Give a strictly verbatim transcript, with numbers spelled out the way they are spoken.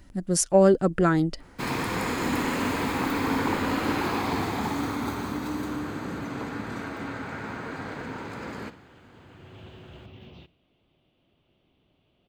That was all a blind.